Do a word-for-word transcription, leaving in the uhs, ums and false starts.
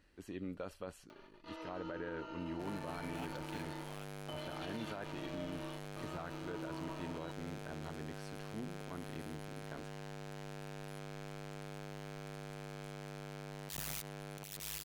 ist eben das, was ich gerade bei der Union wahrnehme, dass nämlich auf der einen Seite eben gesagt wird, also mit den Leuten ähm, haben wir nichts zu tun und eben ganz